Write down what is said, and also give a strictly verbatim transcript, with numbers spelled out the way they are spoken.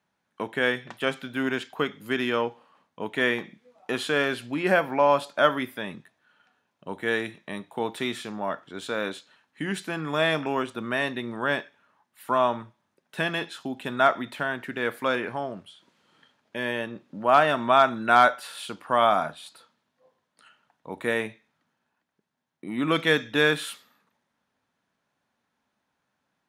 okay, just to do this quick video, okay, it says, we have lost everything, okay, in quotation marks. It says, Houston landlords demanding rent from tenants who cannot return to their flooded homes. And why am I not surprised? Okay, you look at this,